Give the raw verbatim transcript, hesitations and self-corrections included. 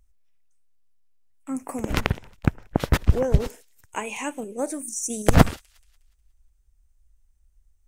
Uncommon. Well, I have a lot of these.